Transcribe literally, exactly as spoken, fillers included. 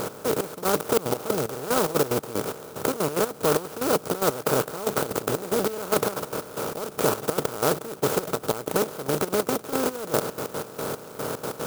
इस बात से बहुत घृणा हो रही थी कि मेरा पड़ोसी अपना रखरखाव खर्च भी नहीं दे रहा था और चाहता था कि उसे अपार्टमेंट खरीदने को चुन लिया जाए।